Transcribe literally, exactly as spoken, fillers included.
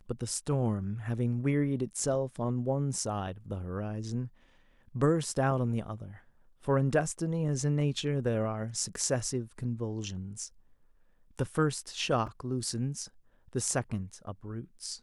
But the storm, having wearied itself on one side of the horizon, burst out on the other, for in destiny as in nature there are successive convulsions. The first shock loosens, the second uproots.